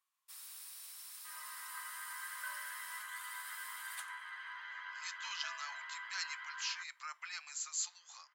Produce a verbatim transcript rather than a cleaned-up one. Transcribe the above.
Мне тоже на у тебя небольшие проблемы со слухом.